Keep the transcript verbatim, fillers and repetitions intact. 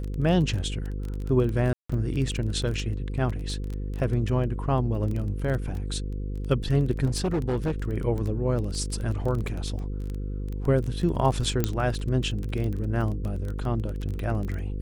Manchester, who advanced from the eastern associated counties, having joined Cromwell and young Fairfax, obtained a considerable victory over the Royalists at Horncastle, where the two officers last mentioned gained renown by their conduct and gallantry.